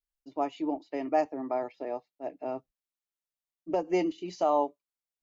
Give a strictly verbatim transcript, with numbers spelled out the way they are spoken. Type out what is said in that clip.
That's why she won't stay in the bathroom by herself. But uh, but then she saw